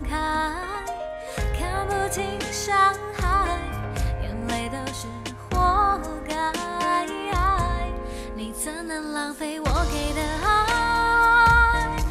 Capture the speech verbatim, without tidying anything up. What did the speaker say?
开，看不清伤害，眼泪都是活该。你怎能浪费我给的爱？